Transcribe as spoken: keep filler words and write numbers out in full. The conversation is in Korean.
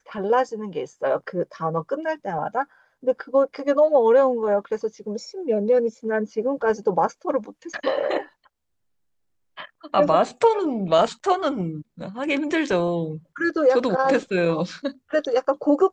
달라지는 게 있어요, 그 단어 끝날 때마다. 근데 그거 그게 너무 어려운 거예요. 그래서 지금 십몇 년이 지난 지금까지도 마스터를 못했어요. 아, 그래서 마스터는, 마스터는 하기 힘들죠. 그래도 저도 약간 못했어요. 그래도 약간 고급